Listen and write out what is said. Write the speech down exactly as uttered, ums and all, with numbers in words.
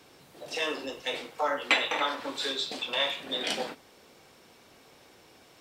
attended and taken part in many conferences, international meetings.